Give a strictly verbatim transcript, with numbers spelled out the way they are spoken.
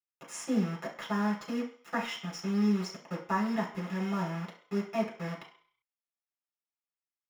It seemed that clarity, freshness, and music were bound up in her mind with Edward.